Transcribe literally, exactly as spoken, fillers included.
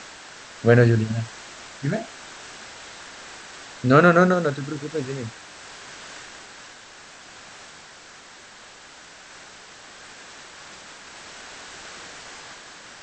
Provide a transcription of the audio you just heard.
Bueno, Juliana, dime. No, no, no, no, no te preocupes, dime.